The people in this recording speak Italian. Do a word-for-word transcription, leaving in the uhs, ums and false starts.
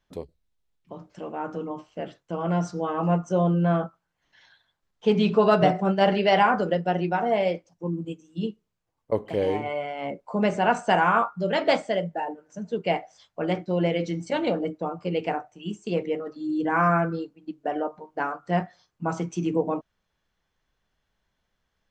Ho trovato un'offertona su Amazon che dico, vabbè, Ma quando arriverà, dovrebbe arrivare tipo lunedì. ok, Eh, come sarà, sarà, dovrebbe essere bello, nel senso che ho letto le recensioni, ho letto anche le caratteristiche, pieno di rami, quindi bello abbondante, ma se ti dico quanto